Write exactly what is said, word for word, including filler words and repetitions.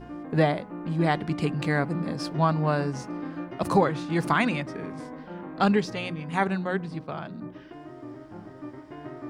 that you had to be taken care of in this. One was, of course, your finances, understanding, having an emergency fund,